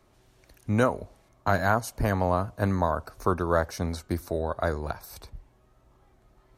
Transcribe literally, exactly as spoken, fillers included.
No, I asked Pamela and Mark for directions before I left.